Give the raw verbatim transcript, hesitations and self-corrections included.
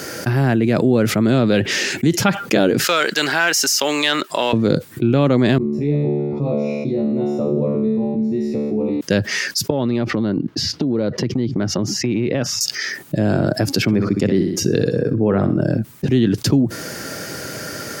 härliga år framöver. Vi tackar för den här säsongen av Lördag med M tre och hörs igen nästa år och vi förhoppningsvis ska få lite spaningar från den stora teknikmässan C E S eh, eftersom vi skickar dit eh, våran eh, pryltok.